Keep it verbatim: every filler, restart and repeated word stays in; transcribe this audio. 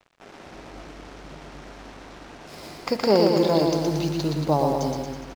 Какая играет в убитую балди?